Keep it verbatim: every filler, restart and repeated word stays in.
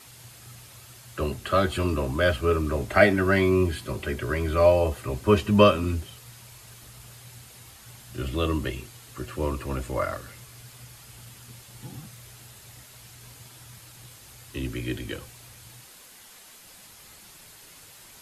Don't touch them. Don't mess with them. Don't tighten the rings. Don't take the rings off. Don't push the buttons. Just let them be for twelve to twenty-four hours. And you'll be good to go.